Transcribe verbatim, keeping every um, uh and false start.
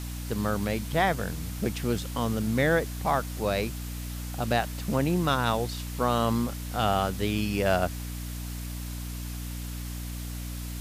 the Mermaid Tavern, which was on the Merritt Parkway, about twenty miles from uh, the uh,